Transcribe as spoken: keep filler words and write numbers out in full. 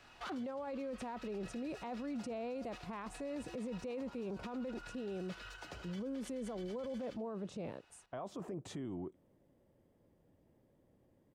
I have no idea what's happening. And to me, every day that passes is a day that the incumbent team loses a little bit more of a chance. I also think, too,